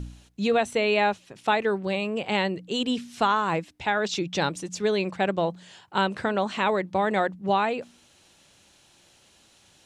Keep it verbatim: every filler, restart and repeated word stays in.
U S A F fighter wing and eighty-five parachute jumps. It's really incredible. Um, Colonel Howard Barnard, why